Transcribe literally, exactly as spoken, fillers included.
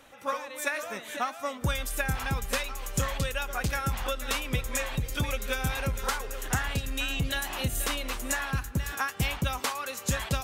Protesting, I'm from Williamstown all day. Throw it up like I'm bulimic, making through the gutter route. I ain't need nothing scenic, nah. I ain't the hardest, just the